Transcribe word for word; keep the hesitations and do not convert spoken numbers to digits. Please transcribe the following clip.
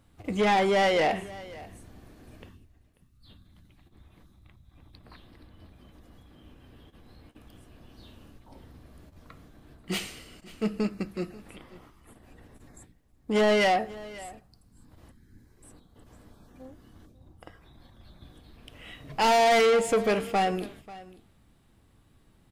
Ya, ya, ya. Ya, ya. Ay, super fan.